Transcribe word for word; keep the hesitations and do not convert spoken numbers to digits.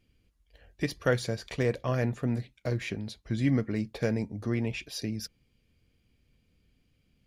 This process cleared iron from the oceans, presumably turning greenish seas.